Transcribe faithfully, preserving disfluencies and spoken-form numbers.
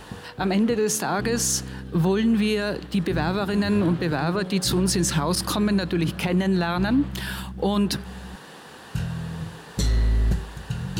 Am Ende des Tages wollen wir die Bewerberinnen und Bewerber, die zu uns ins Haus kommen, natürlich kennenlernen und